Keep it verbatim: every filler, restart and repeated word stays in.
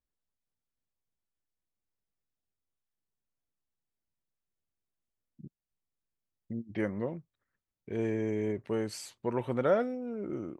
Entiendo. Eh, pues por lo general.